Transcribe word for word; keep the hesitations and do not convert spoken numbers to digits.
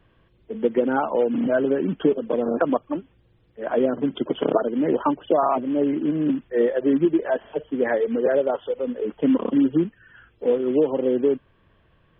deganaa oo magaalada intooda badan ka maqan ayaan runtii ku soo aragnay waxaan ku soo aragnay in adeegyadii aasaasiga ah ee magaaladaas oo dhan ay ka maqan yihiin oo ugu horeeyay